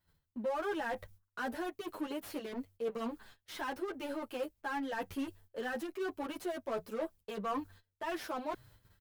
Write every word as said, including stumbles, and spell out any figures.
বড়লাট আধারটি খুলেছিলেন এবং সাধুর দেহকে তাঁর লাঠি, রাজকীয় পরিচয়পত্র এবং তার সম